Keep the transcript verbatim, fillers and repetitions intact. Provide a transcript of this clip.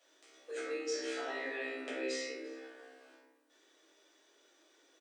With wings of fire I embrace you.